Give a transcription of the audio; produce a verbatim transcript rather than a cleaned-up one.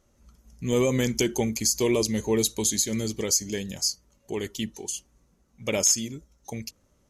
Nuevamente conquistó las mejores posiciones brasileñas, por equipos. Brasil conquistó